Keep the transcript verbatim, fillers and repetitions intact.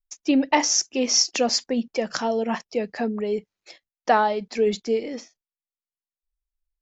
Dim esgus dros beidio cael Radio Cymru dau drwy'r dydd.